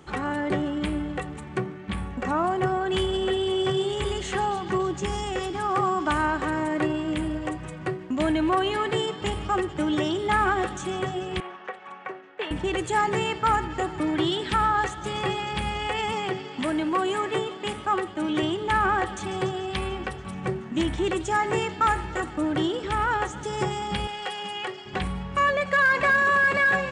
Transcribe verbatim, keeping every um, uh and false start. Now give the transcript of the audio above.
ধারে ঘন নীল সবুজের বাহারে বন ময়ূরী পেখম তুলে নাচে, দিঘির জলে পদ্ম কুড়ি হাসছে, বন ময়ূরী পেখম তুলে নাচে, দিঘির জলে পদ্ম কুড়ি হাসছে।